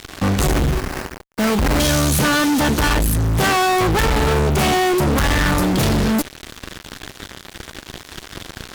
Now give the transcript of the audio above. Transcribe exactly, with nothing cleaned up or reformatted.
The wheels on the bus go round and round.